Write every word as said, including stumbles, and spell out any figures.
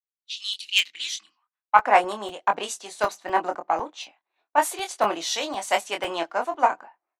чинить вред ближнему, по крайней мере, обрести собственное благополучие посредством лишения соседа некоего блага,